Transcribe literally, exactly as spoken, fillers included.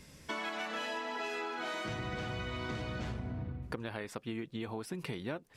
今日係十二月二號星期一，